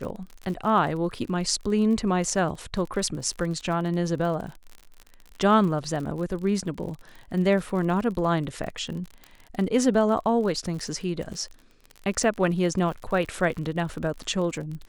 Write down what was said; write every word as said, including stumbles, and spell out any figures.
and I will keep my spleen to myself till Christmas brings John and Isabella. John loves Emma with a reasonable, and therefore not a blind affection, and Isabella always thinks as he does, except when he is not quite frightened enough about the children,